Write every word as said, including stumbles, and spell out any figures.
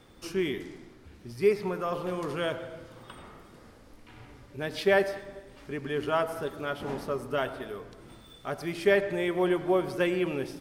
Здесь мы должны уже начать приближаться к нашему Создателю, отвечать на Его любовь, взаимность.